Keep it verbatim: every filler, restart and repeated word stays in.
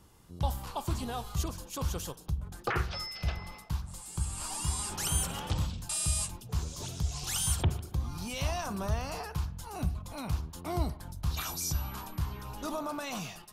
Oh, oh, Fuji now. Sure, sure, sure, sure. Yeah, man. Mm, mm, mm. Yowza. Look at my man.